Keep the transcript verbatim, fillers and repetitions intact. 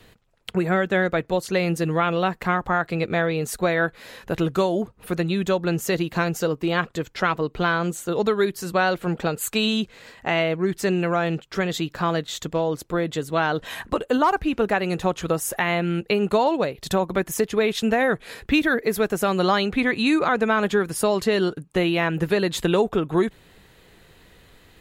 We heard there about bus lanes in Ranelagh, car parking at Merrion Square that'll go for the new Dublin City Council, the active travel plans. The other routes as well from Clonskee, uh, routes in and around Trinity College to Ballsbridge as well. But a lot of people getting in touch with us um, in Galway to talk about the situation there. Peter is with us on the line. Peter, you are the manager of the Salthill, the, um, the village, the local group.